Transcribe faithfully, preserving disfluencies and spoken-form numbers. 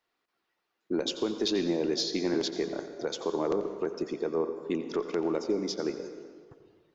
Las fuentes lineales siguen el esquema: transformador, rectificador, filtro, regulación y salida.